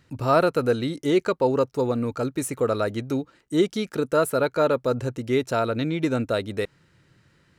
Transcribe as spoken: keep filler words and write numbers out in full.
ಭಾರತದಲ್ಲಿ ಏಕ ಪೌರತ್ವವನ್ನು ಕಲ್ಪಿಸಿಕೊಡಲಾಗಿದ್ದು, ಏಕೀಕೃತ ಸರಕಾರ ಪದ್ಧತಿಗೆ ಚಾಲನೆ ನೀಡಿದಂತಾಗಿದೆ.